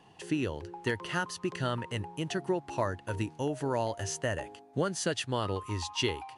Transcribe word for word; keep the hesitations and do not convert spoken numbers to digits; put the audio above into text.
field, their caps become an integral part of the overall aesthetic. One such model is Jake,